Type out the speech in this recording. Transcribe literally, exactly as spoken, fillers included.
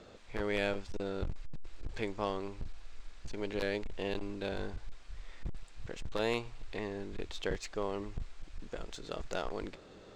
Here we have the ping pong Sigma Jag, and uh, press play, and it starts going, bounces off that one.